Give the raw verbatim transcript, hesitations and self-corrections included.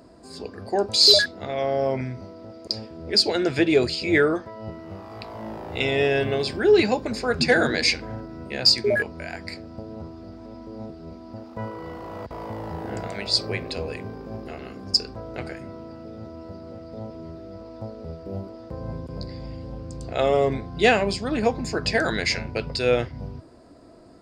Floater corpse. Um, I guess we'll end the video here. And I was really hoping for a Terra mission. Yes, you can go back. Uh, let me just wait until they... Oh no, that's it. Okay. Um, yeah, I was really hoping for a Terra mission, but, uh...